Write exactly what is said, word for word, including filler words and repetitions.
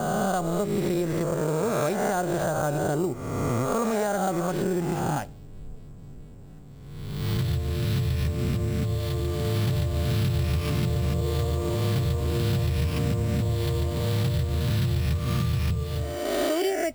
వైద్య ఆరోగ్య శాఖ అధికారులు విఫలమయ్యారన్న విమర్శలు వినిపిస్తున్నాయి.